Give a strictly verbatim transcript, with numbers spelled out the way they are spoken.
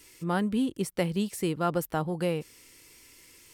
مان بھی اس تحریک سے وابستہ ہو گئے ۔